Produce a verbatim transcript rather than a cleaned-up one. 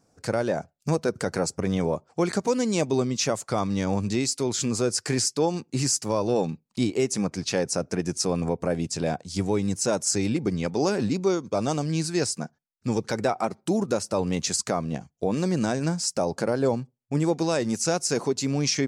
короля. Вот это как раз про него. У Аль Капоне не было меча в камне, он действовал, что называется, крестом и стволом. И этим отличается от традиционного правителя. Его инициации либо не было, либо она нам неизвестна. Но вот когда Артур достал меч из камня, он номинально стал королем. У него была инициация, хоть ему еще